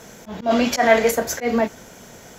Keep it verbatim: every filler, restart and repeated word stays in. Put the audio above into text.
Mummy ಚಾನಲ್ಗೆ subscribe ಮಾಡಿ.